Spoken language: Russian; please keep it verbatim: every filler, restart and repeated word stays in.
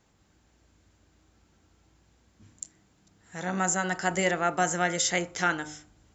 рамазана кадырова обозвали шайтанов